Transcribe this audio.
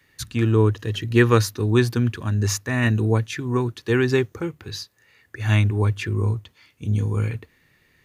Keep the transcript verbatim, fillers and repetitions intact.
ask you, Lord, that you give us the wisdom to understand what you wrote. There is a purpose behind what you wrote in your word.